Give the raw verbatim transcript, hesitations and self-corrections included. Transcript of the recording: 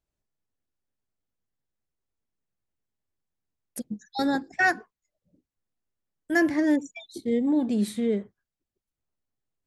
说呢，他那他的现实目的是。